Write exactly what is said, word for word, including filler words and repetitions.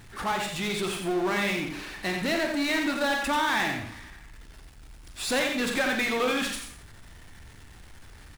Christ Jesus will reign. And then at the end of that time, Satan is going to be loosed